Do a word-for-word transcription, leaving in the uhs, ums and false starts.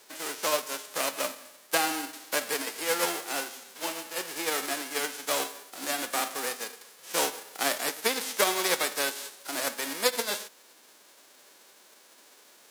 to resolve this problem than have been a hero, as one did here many years ago and then evaporated. So I, I feel strongly about this, and I have been making this